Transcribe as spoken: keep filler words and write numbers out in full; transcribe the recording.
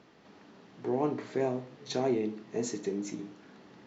Braun Buffel Giant and Certainty